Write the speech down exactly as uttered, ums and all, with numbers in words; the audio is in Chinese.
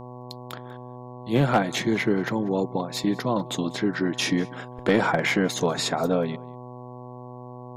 银海区是中国广西壮族自治区北海市所辖的